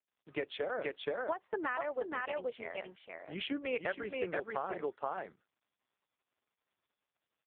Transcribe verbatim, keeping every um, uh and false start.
Get sheriff. Get sheriff. What's the matter What's with the matter with getting sheriff? You shoot me you every, shoot me single, every time. single time.